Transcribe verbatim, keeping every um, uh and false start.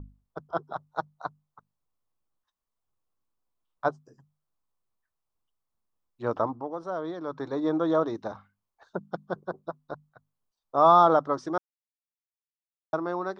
Ah, yo tampoco sabía, lo estoy leyendo ya ahorita. No, la próxima darme una